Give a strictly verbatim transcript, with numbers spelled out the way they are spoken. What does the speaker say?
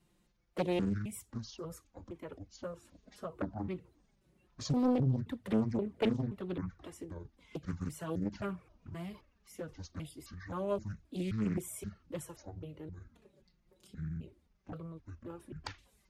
Três pessoas completaram sua, sua prova melhor. Esse é um número muito grande, um peso muito grande para a cidade. Teve essa outra, né? Esse outro teste jovem e esse dessa família, né? Que todo mundo deu a vida.